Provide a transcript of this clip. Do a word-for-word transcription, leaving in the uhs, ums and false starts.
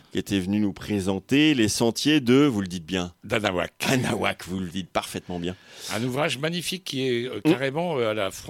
qui était venu nous présenter les sentiers de, vous le dites bien, d'Anahuac. Anahuac, vous le dites parfaitement bien. Un ouvrage magnifique qui est euh, carrément euh, à la frontière